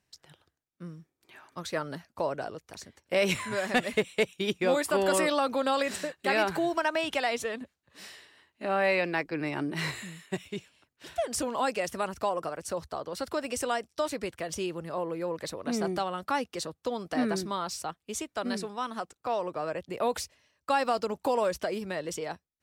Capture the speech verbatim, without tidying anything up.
Stella. Mm. Onko Janne koodailut tässä nyt ei. myöhemmin? Ei Muistatko kuul... silloin, kun olit, kävit kuumana meikäläiseen? Joo, ei ole näkynyt Janne. Miten sun oikeasti vanhat koulukaverit suhtautuu? Sä oot kuitenkin tosi pitkän siivun ollut julkisuudessa, mm. että tavallaan kaikki sut tuntee mm. tässä maassa. Ja sitten on mm. ne sun vanhat koulukaverit, niin onko kaivautunut koloista ihmeellisiä